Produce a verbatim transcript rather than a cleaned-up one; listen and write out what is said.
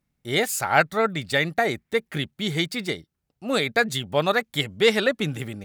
ଏ ସାର୍ଟର ଡିଜାଇନ୍‌ଟା ଏତେ କ୍ରିପି ହେଇଚି ଯେ ମୁଁ ଏଇଟା ଜୀବନରେ କେବେ ହେଲେ ପିନ୍ଧିବିନି ।